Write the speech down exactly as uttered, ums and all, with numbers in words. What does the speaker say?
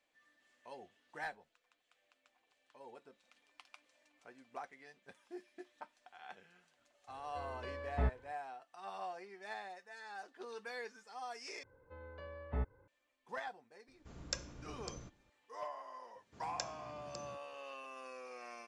Oh, grab him. Oh, what the? How you block again? Oh, he mad now. Oh, he mad now. Cool Nerds is all yeah. Grab him, baby. Ugh.